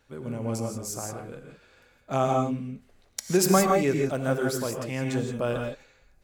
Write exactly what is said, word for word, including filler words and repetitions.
when I was on the side of it. Um, this might be a, another slight tangent, but